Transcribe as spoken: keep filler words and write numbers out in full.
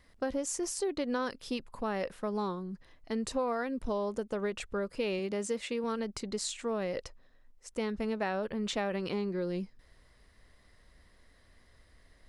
But his sister did not keep quiet for long, and tore and pulled at the rich brocade as if she wanted to destroy it, stamping about and shouting angrily.